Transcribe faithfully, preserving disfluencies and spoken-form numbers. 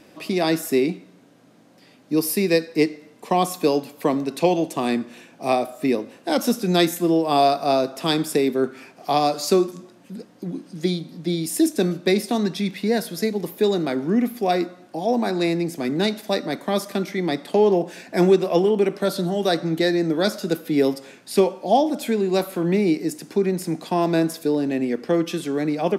P I C, you'll see that it cross-filled from the total time uh, field. That's just a nice little uh, uh, time saver. Uh, so the, the system, based on the G P S, was able to fill in my route of flight, all of my landings, my night flight, my cross-country, my total, and with a little bit of press and hold, I can get in the rest of the fields. So all that's really left for me is to put in some comments, fill in any approaches or any other